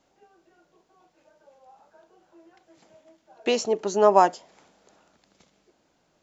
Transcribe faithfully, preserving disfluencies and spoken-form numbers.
песни познавать